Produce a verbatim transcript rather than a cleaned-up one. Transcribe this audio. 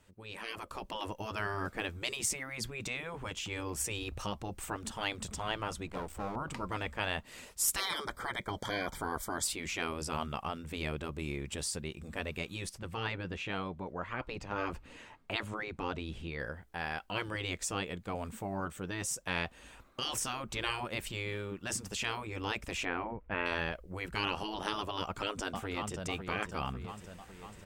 We have a couple of other kind of mini-series we do, which you'll see pop up from time to time as we go forward. We're going to kind of stay on the critical path for our first few shows on, on V O W, just so that you can kind of get used to the vibe of the show, but we're happy to have everybody here. Uh, I'm really excited going forward for this. Uh, Also, do you know, if you listen to the show, you like the show, uh, we've got a whole hell of a lot of content for you to dig back on.